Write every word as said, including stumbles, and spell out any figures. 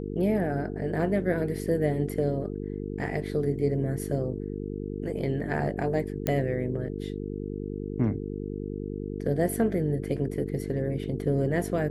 Yeah, and I never understood that until I actually did it myself, and I I liked that very much. Hmm. So that's something to take into consideration too, and that's why